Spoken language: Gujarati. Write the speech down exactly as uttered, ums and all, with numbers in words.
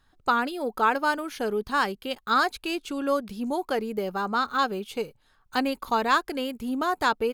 પાણી ઉકાળવાનું શરૂ થાય કે આંચ કે ચૂલો ધીમો કરી દેવામાં આવે છે અને ખોરાકને ધીમા તાપે